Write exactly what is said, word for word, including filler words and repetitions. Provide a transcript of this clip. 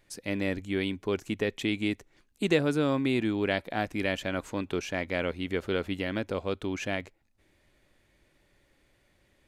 az energiaimport kitettségét, idehaza a mérőórák átírásának fontosságára hívja fel a figyelmet a hatóság.